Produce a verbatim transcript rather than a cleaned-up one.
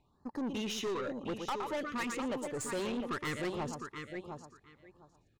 You can be sure with upfront pricing that's the same for every customer.